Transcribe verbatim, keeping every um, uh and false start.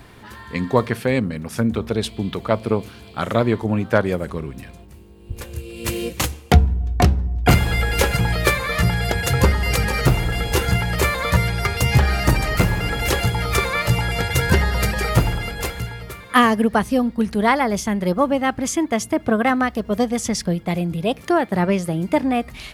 En Cuac F M, no ciento tres punto catro, a Radio Comunitaria da Coruña. A Agrupación Cultural Alexandre Bóveda presenta este programa que podedes escoitar en directo a través da internet